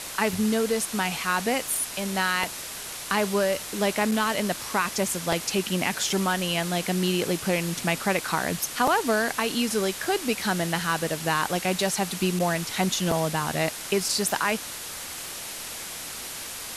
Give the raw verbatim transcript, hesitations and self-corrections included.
I've noticed my habits in that I would, like, I'm not in the practice of like taking extra money and like immediately putting it into my credit cards. However, I easily could become in the habit of that. Like, I just have to be more intentional about it. It's just that I